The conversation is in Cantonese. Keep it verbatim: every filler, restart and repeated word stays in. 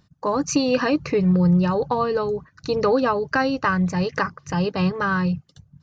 嗰次喺屯門友愛路見到有雞蛋仔格仔餅賣